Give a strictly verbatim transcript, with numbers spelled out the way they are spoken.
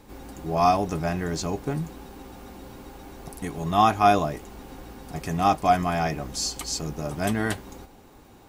while the vendor is open. It will not highlight. I cannot buy my items. So the vendor